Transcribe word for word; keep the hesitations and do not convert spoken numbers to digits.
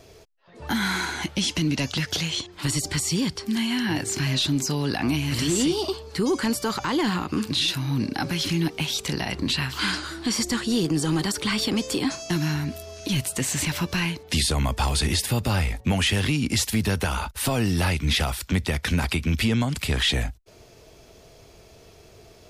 Ich bin wieder glücklich. Was ist passiert? Naja, es war ja schon so lange her, dass Wie? Ich... Du kannst doch alle haben. Schon, aber ich will nur echte Leidenschaft. Es ist doch jeden Sommer das Gleiche mit dir. Aber jetzt ist es ja vorbei. Die Sommerpause ist vorbei. Mon Chéri ist wieder da. Voll Leidenschaft mit der knackigen Piemont-Kirsche.